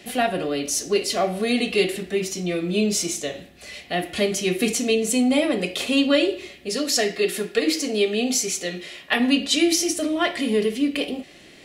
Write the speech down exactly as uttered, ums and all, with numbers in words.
flavonoids, which are really good for boosting your immune system. They have plenty of vitamins in there, and the kiwi is also good for boosting the immune system and reduces the likelihood of you getting